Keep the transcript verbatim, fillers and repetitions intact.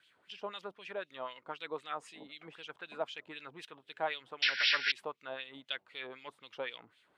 dotyczą nas bezpośrednio, każdego z nas i myślę, że wtedy zawsze, kiedy nas blisko dotykają, są one tak bardzo istotne i tak mocno grzeją.